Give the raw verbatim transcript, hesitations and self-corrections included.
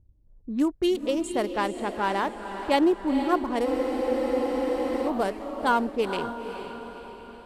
U P A सरकारच्या काळात त्यांनी पुन्हा भारत सोबत काम केले.